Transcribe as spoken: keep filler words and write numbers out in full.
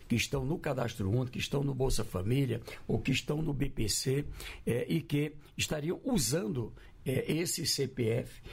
que estão no Cadastro Único, que estão no Bolsa Família ou que estão no B P C é, e que estariam usando é, esse C P F